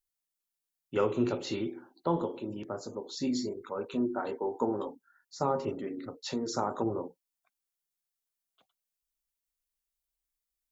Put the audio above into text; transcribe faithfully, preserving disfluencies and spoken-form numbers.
有見及此，當局建議八十六 C 線改經大埔公路、沙田段及青沙公路